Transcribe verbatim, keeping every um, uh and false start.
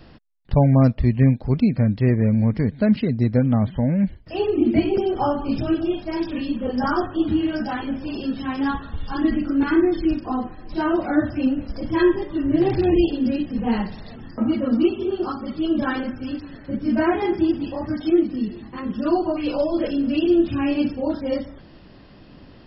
통마 뒤든 고리단 제베 모두 땀시 되던 나송 In the beginning of the twentieth century, the last imperial dynasty in China under the commandership of Zhao Erping attempted to militarily invade Tibet. With the weakening of the Qing dynasty, the Tibetans seized the opportunity and drove away all the invading Chinese forces.